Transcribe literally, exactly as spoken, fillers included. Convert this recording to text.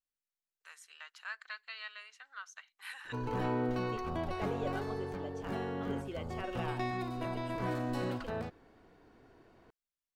Deshilachada creo que ya le dicen, no sé. Sí, acá le llamamos deshilachada, ¿no? Deshilachar la, la pechuga.